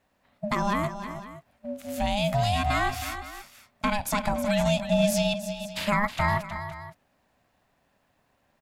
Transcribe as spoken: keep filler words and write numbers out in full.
Ella? Vaguely enough? And it's like a really easy character?